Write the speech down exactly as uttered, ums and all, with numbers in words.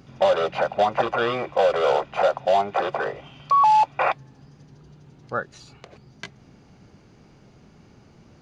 Audio check one, two, three. Audio check one, two, three. Works.